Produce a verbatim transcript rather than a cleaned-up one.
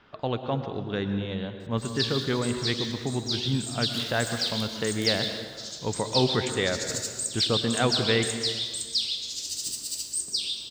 alle kanten op redeneren. Want het is ook heel ingewikkeld. Bijvoorbeeld, we zien uit die cijfers van het C B S over oversterfte. Dus dat in elke week